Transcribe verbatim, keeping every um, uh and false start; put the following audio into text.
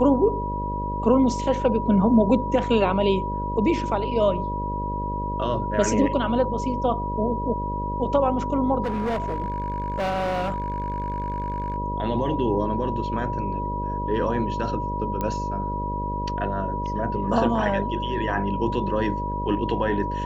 كرو كرو المستشفى بيكون هو موجود داخل العمليه وبيشرف على الاي اي. اه بس دي يعني بتكون عمليات بسيطه و... و... وطبعا مش كل المرضى بيوافقوا. ف انا برضو انا برضو سمعت ان الاي اي مش داخل في الطب بس، انا انا سمعت انه داخل في حاجات انا كتير، يعني الاوتو درايف والاوتو بايلوت.